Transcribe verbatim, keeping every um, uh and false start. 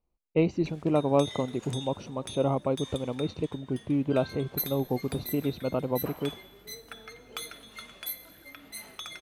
Eestis on küllaga valdkondi, kuhu maksumaksja raha paigutamine on mõistlikum kui püüd üles ehitada nõukogude stiilis medalivabrikuid.